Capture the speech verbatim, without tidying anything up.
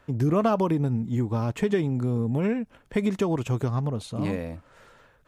늘어나 버리는 이유가 최저임금을 획일적으로 적용함으로써 예.